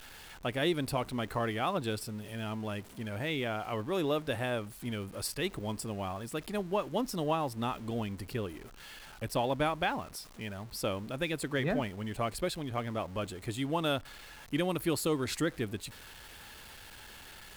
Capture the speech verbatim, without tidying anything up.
Like I even talked to my cardiologist, and, and I'm like, you know, hey, uh, I would really love to have, you know, a steak once in a while. And he's like, you know what, once in a while is not going to kill you. It's all about balance, you know. So I think it's a great yeah. point when you're talking, especially when you're talking about budget, because you want to, you don't want to feel so restrictive that you.